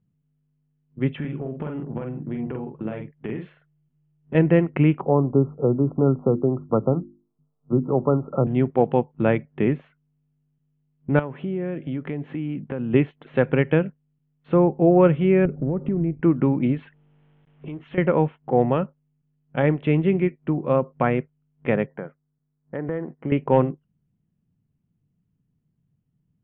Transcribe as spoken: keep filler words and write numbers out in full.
which will open one window like this, and then click on this additional settings button, which opens a new pop-up like this. Now here you can see the list separator. So over here what you need to do is, instead of comma, I am changing it to a pipe character, and then click on